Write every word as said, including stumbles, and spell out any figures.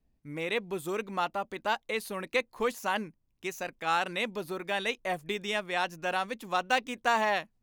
ਮੇਰੇ ਬਜ਼ੁਰਗ ਮਾਤਾ ਪਿਤਾ ਇਹ ਸੁਣ ਕੇ ਖੁਸ਼ ਸਨ ਕਿ ਸਰਕਾਰ ਨੇ ਬਜ਼ੁਰਗਾਂ ਲਈ ਐੱਫ ਡੀ ਦੀਆਂ ਵਿਆਜ ਦਰਾਂ ਵਿੱਚ ਵਾਧਾ ਕੀਤਾ ਹੈ